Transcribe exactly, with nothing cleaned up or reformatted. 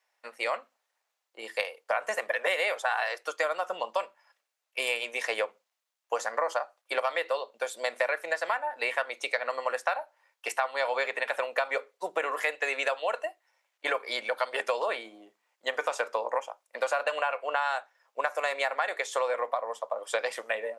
atención y dije, pero antes de emprender, ¿eh? O sea, esto estoy hablando hace un montón. Y dije yo, pues en rosa, y lo cambié todo. Entonces me encerré el fin de semana, le dije a mi chica que no me molestara, que estaba muy agobiado, que tenía que hacer un cambio súper urgente de vida o muerte, y lo, y lo cambié todo y, y empezó a ser todo rosa. Entonces ahora tengo una, una, una zona de mi armario que es solo de ropa rosa, para que os hagáis una idea.